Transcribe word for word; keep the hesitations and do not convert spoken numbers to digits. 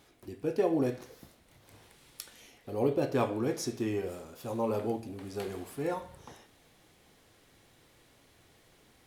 des pâtés à roulettes. Alors les pâtés à roulettes, c'était euh, Fernand Labro qui nous les avait offerts.